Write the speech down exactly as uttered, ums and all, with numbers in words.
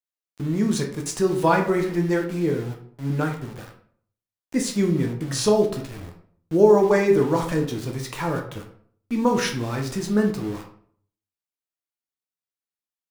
The music that still vibrated in their ear united them. This union exalted him, wore away the rough edges of his character, emotionalized his mental life.